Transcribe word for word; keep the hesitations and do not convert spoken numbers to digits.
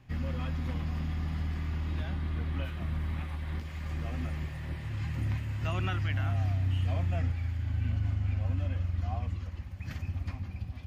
governor Peta governor గవర్నరే